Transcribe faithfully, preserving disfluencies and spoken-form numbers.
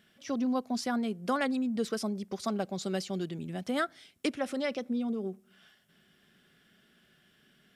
du mois concerné dans la limite de soixante-dix pour cent de la consommation de deux mille vingt et un est plafonné à quatre millions d'euros.